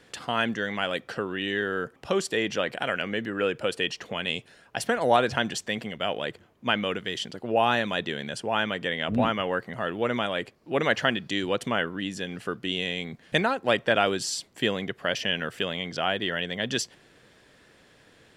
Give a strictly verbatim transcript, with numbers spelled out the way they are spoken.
time during my like career post age, like, I don't know, maybe really post age twenty, I spent a lot of time just thinking about like my motivations. Like, why am I doing this? Why am I getting up? Why am I working hard? What am I like, what am I trying to do? What's my reason for being? And not like that I was feeling depression or feeling anxiety or anything. I just,